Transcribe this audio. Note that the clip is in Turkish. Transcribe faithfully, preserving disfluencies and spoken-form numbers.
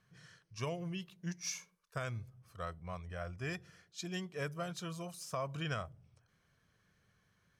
John Wick üçten fragman geldi. Chilling Adventures of Sabrina.